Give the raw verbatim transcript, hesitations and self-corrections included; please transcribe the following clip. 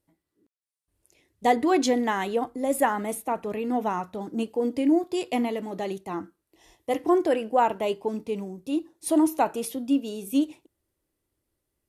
Dal due gennaio l'esame è stato rinnovato nei contenuti e nelle modalità. Per quanto riguarda i contenuti, sono stati suddivisi